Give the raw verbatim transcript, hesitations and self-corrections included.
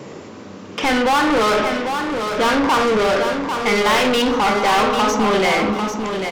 Camborne Road, Yang Kwang Road, and Lai Ming Hotel Cosmoland.